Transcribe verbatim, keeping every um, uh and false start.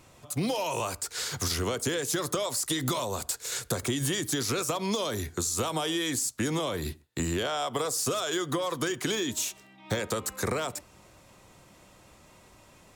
молот, в животе чертовский голод. Так идите же за мной, за моей спиной. Я бросаю гордый клич, этот краткий